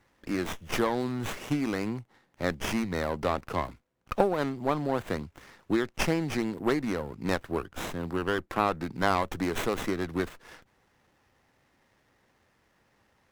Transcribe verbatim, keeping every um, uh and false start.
is jones healing at gmail dot com. Oh, and one more thing. We're changing radio networks, and we're very proud to now to be associated with